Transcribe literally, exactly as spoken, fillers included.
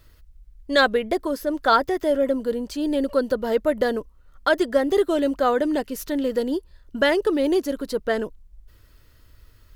నా బిడ్డ కోసం ఖాతా తెరవడం గురించి నేను కొంత భయపడ్డాను, అది గందరగోళం కావడం నాకిష్టం లేదని బ్యాంకు మేనేజర్కు చెప్పాను.